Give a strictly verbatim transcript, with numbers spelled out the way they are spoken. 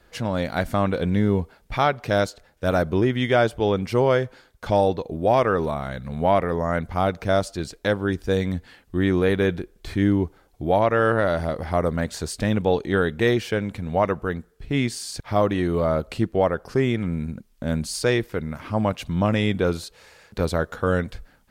Fortunately, I found a new podcast that I believe you guys will enjoy called Waterline. Waterline podcast is everything related to water, uh, how to make sustainable irrigation. Can water bring peace? How do you uh, keep water clean and, and safe? And how much money does does our current